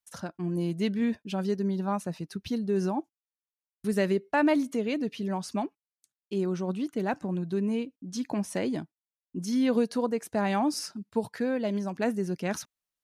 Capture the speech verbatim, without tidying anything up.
On est début janvier deux mille vingt, ça fait tout pile deux ans. Vous avez pas mal itéré depuis le lancement. Et aujourd'hui, tu es là pour nous donner dix conseils, dix retours d'expérience pour que la mise en place des O K R soit